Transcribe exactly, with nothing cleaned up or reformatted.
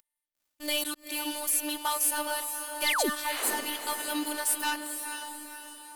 नैऋत्य मोसमी पावसावर त्याच्या हालचाली अवलंबून असतात.